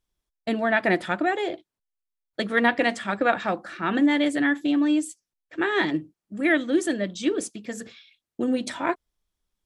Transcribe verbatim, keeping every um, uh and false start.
and we're not going to talk about it. Like, we're not going to talk about how common that is in our families. Come on, we're losing the juice, because when we talk